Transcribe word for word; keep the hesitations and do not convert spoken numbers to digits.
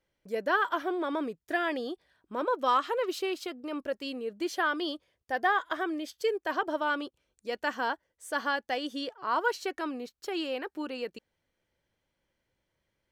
यदा अहं मम मित्राणि मम वाहनविशेषज्ञं प्रति निर्दिशामि तदा अहं निश्चिन्तः भवामि, यतः सः तैः आवश्यकं निश्चयेन पूरयति।